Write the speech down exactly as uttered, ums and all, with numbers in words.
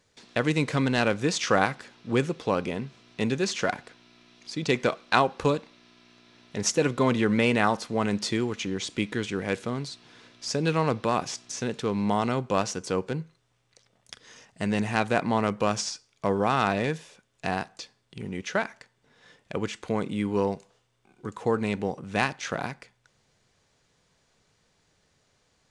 everything coming out of this track with the plugin into this track. So you take the output, and instead of going to your main outs one and two, which are your speakers, your headphones, send it on a bus. Send it to a mono bus that's open, and then have that mono bus arrive at your new track, at which point you will record enable that track,